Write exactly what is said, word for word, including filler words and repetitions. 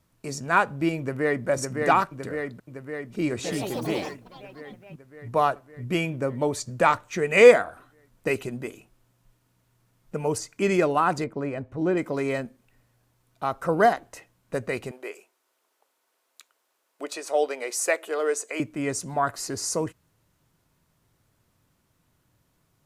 is not being the very best the very, doctor the very, the very, he or she can be, but being the most doctrinaire they can be, the most ideologically and politically and uh, correct that they can be, which is holding a secularist, atheist, Marxist, social